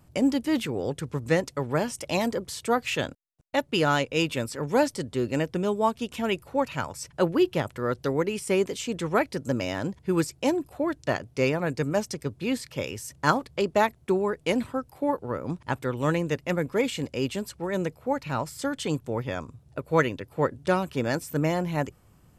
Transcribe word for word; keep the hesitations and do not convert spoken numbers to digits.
individual to prevent arrest and obstruction. F B I agents arrested Dugan at the Milwaukee County Courthouse a week after authorities say that she directed the man, who was in court that day on a domestic abuse case, out a back door in her courtroom after learning that immigration agents were in the courthouse searching for him. According to court documents, the man had